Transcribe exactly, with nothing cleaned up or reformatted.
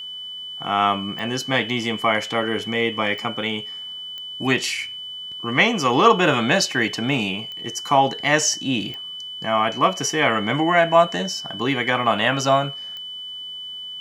Um, and this magnesium fire starter is made by a company which remains a little bit of a mystery to me. It's called S E. Now, I'd love to say I remember where I bought this. I believe I got it on Amazon.